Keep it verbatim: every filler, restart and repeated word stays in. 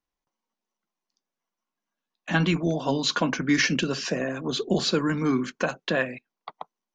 Andy Warhol's contribution to the fair was also removed that day.